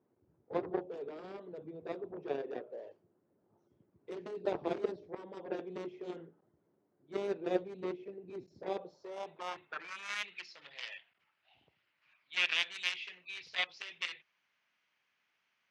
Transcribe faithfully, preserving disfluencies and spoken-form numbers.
और वो पैगाम नबियों तक पहुंचाया जाता है। It is the highest form of revelation, ये रेवलेशन की सबसे बेहतरीन किस्म है, ये रेवलेशन की सबसे